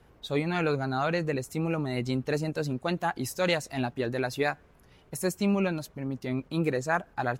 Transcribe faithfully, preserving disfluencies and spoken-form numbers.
Soy uno de los ganadores del estímulo Medellín trescientos cincuenta Historias en la piel de la ciudad. Este estímulo nos permitió ingresar al